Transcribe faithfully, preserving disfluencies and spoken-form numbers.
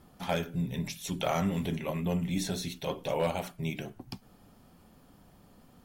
Aufenthalten in Sudan und in London ließ er sich dort dauerhaft nieder.